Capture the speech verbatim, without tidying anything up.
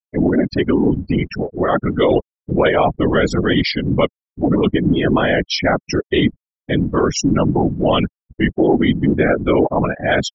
and we're going to take a little detour. We're not going to go way off the reservation, but we're going to look at Nehemiah chapter eight and verse number one. Before we do that, though, I'm going to ask